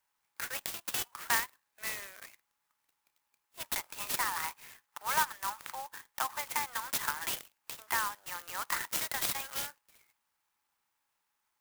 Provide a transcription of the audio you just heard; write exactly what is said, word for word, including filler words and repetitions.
Crickety quack moo。一整天下来，古老农夫都会在农场里听到牛牛打字的声音。